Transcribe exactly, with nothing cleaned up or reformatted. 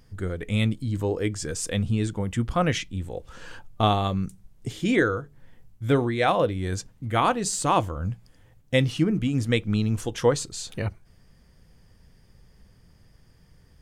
good and evil exists, and he is going to punish evil. Um, here, the reality is God is sovereign, and human beings make meaningful choices. Yeah.